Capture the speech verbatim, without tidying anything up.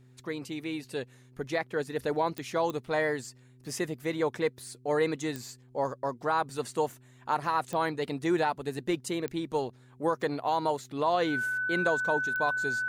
screen T Vs to projectors, that if they want to show the players specific video clips or images or, or grabs of stuff at half-time, they can do that, but there's a big team of people working almost live in those coaches' boxes